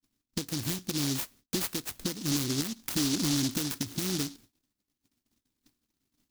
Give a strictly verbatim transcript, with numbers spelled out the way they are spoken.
what can happen is this gets put in a react queue, and then things behind it